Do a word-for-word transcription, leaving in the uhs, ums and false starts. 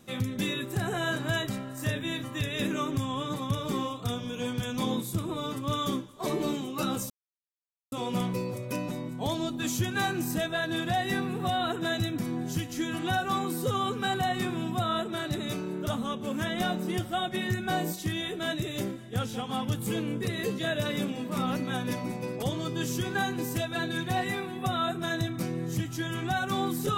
Bir tek seviptir onu, ömrümün olsun onunla sonu. Onu düşünen seven yüreğim var benim, şükürler olsun meleğim var benim. Daha bu hayat yıkabilmez ki beni, yaşamak için bir gereğim var benim. Onu düşünen seven yüreğim var benim, şükürler olsun.